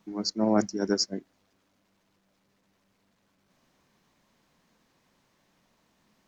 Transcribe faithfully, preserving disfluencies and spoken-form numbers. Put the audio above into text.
was now at the other side.